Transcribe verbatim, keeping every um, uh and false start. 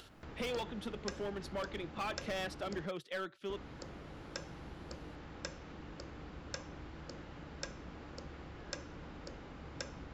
Hey, welcome to the Performance Marketing Podcast. I'm your host, Eric Phillip.